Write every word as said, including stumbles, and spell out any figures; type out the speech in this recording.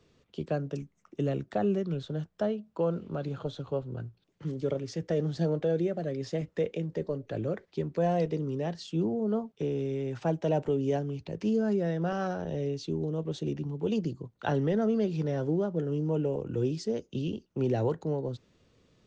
que canta el, el alcalde Nelson Astay con María José Hoffman. Yo realicé esta denuncia de Contraloría para que sea este ente contralor quien pueda determinar si hubo o no eh, falta la probidad administrativa y además eh, si hubo o no proselitismo político. Al menos a mí me genera duda, por lo mismo lo, lo hice y mi labor como